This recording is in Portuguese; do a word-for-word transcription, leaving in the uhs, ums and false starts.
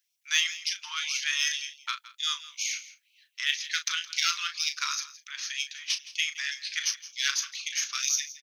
Nenhum de nós vê anos. Ele fica trancado naquela casa com o prefeito, a gente não tem ideia do que eles conversam, o que eles fazem.